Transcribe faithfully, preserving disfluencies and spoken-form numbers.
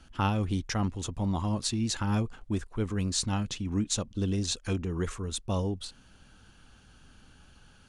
how he tramples upon the heartsease, how, with quivering snout, he roots up lilies' odoriferous bulbs.